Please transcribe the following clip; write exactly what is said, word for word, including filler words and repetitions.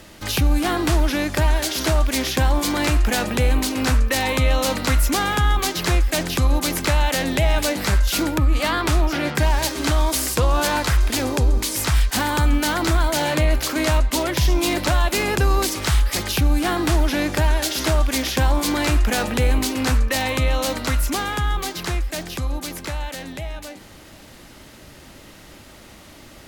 Чуя мужика, что решал мои проблемы, надоело быть мамочкой, хочу быть королевой. Хочу я мужика, но сорок плюс, а на малолетку я больше не поведусь. Хочу я мужика, чтоб решал мои проблемы, надоело быть мамочкой, хочу быть королевой.